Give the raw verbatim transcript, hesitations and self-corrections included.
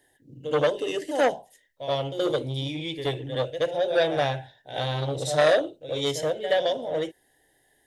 đồ bóng tôi yêu thích thôi. Còn tôi vẫn duy trì được cái thói quen là à, ngủ sớm, rồi dậy sớm đi đá bóng hoặc là đi